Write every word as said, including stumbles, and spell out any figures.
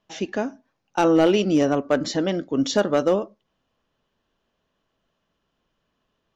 gràfica en la línia del pensament conservador